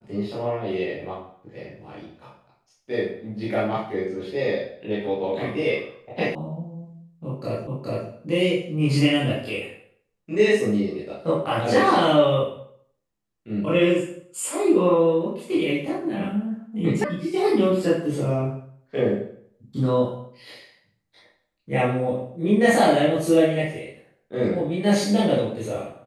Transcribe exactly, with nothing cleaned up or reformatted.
電車乗らないで Mac で、まあいいか。つって、時間 Mac で潰して、レポートを書いて、そっか、そっか。で、虹でなんだっけで、そう、にじ寝た。そっか、じゃあ、うん、俺、最後、起きてりゃいたんだな。いちじはんに起きちゃってさ、うん、昨日。いや、もう、みんなさ、誰も通話にいなくて、うん、もうみんな死んだんだと思ってさ、